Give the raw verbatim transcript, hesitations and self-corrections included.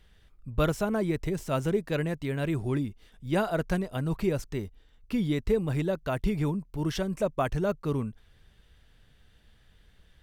बरसाना येथे साजरी करण्यात येणारी होळी या अर्थाने अनोखी असते की येथे महिला काठी घेऊन पुरुषांचा पाठलाग करून